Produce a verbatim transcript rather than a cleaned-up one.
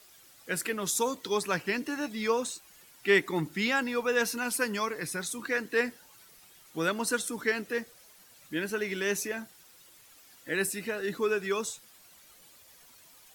es que nosotros, la gente de Dios, que confían y obedecen al Señor, es ser su gente. Podemos ser su gente. Vienes a la iglesia, eres hija, hijo de Dios.